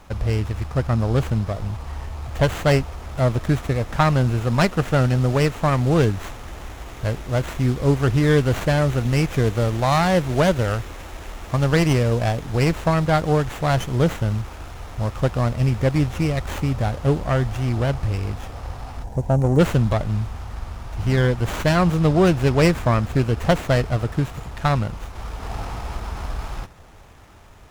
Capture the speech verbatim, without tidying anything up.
page, if you click on the Listen button. The test site of Acoustica Commons is a microphone in the Wavefarm Woods that lets you overhear the sounds of nature, the live weather on the radio at wavefarm.org slash listen, or click on any W G X C dot org webpage. Click on the Listen button to hear the sounds in the woods at Wavefarm through the test site of Acoustica Commons.